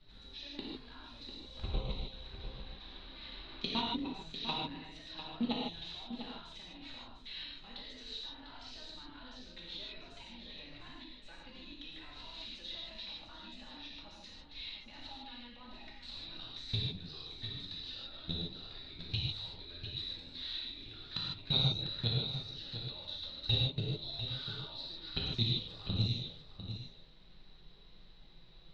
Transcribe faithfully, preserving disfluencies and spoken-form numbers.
Die Hauptmasse, die Hauptmasse ist Frauen, das ist eine Form der Abstinenzform. Heute ist es standard, dass man alles Mögliche übers Handy regeln kann, sagte die G K V-Vizechefin Frau an der Rheinischen Post. Mehr von Daniel Bornberg. Wir sollten künftig eine einheitliche Form entwickeln, wie ihre Krankenkasse dort dann